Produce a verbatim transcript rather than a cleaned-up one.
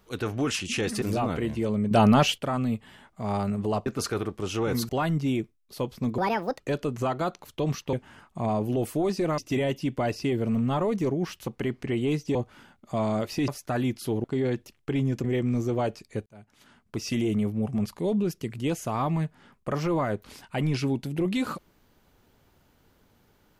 Это в большей части за пределами, да, нашей страны. В Лап... Это с которой проживает в Исландии. Собственно говоря, вот эта загадка в том, что в Лов-озеро стереотипы о северном народе рушатся при приезде в столицу. Ее принято время называть это поселение в Мурманской области, где саамы проживают. Они живут и в других